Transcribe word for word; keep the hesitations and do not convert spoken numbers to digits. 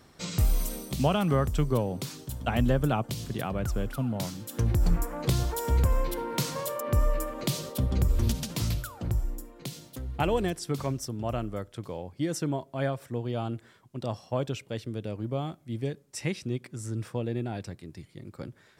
Modern Work to Go. Dein Level Up für die Arbeitswelt von morgen. Hallo und herzlich willkommen zum Modern Work to Go. Hier ist immer euer Florian und auch heute sprechen wir darüber, wie wir Technik sinnvoll in den Alltag integrieren können.